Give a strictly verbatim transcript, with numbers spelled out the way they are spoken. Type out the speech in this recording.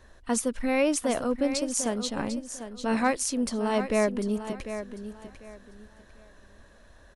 As the prairies lay open to the sunshine, my heart seemed to lie bare beneath the